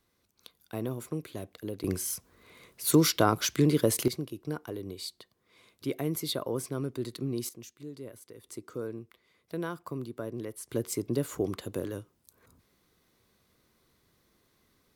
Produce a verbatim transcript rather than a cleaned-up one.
Eine Hoffnung bleibt allerdings. So stark spielen die restlichen Gegner alle nicht. Die einzige Ausnahme bildet im nächsten Spiel der erste F C Köln. Danach kommen die beiden Letztplatzierten der Formtabelle.